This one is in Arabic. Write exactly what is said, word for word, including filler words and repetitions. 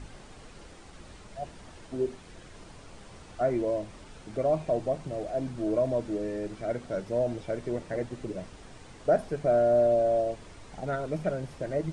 و... ايوه، جراحة وبطنة وقلب ورمد ومش عارف عظام مش عارف ايه والحاجات دي كلها. بس ف انا مثلا السنة دي